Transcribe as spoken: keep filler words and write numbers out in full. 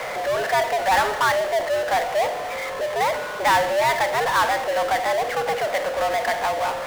धुल करके गर्म पानी से धुल करके इसमें डाल दिया है कटहल। आधा किलो कटहल है, छोटे छोटे टुकड़ों में कटा हुआ।